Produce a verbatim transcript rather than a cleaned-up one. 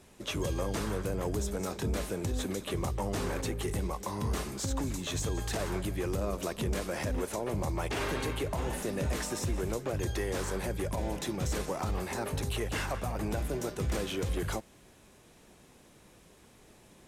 You alone, and then I whisper not to nothing to make you my own. I take you in my arms, squeeze you so tight and give you love like you never had with all of my might. Then take you off into ecstasy where nobody dares, and have you all to myself where I don't have to care about nothing but the pleasure of your company.